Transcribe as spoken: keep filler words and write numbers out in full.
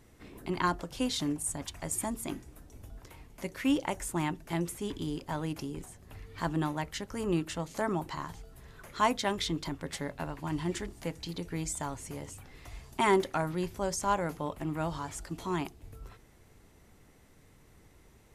and applications such as sensing. The Cree X-Lamp M C E L E Ds have an electrically neutral thermal path, high junction temperature of one hundred fifty degrees Celsius, and are reflow solderable and RoHS compliant.